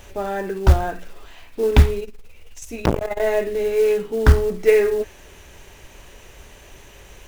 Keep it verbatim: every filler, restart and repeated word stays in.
Paluat uni siele hudeu